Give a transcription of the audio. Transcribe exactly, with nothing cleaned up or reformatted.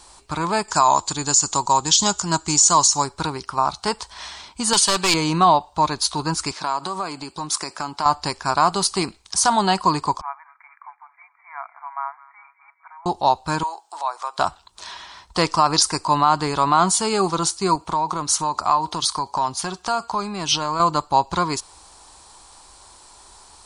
prve kao tridesetogodišnjak napisao svoj prvi kvartet. Iza sebe je imao, pored studentskih radova i diplomske kantate Ka radosti, samo nekoliko klavirskih kompozicija, romanci i prvu operu Vojvoda. Te klavirske komade i romanse je uvrstio u program svog autorskog koncerta kojim je želeo da popravi